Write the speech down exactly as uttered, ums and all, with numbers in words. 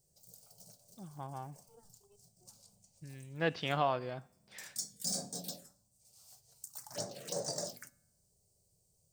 啊，嗯，那挺好的呀。